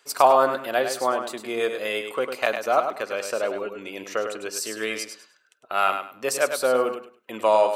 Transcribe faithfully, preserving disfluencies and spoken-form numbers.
It's Colin, and I just wanted to give a quick heads up because I said I would in the intro to this series. Um, this episode involves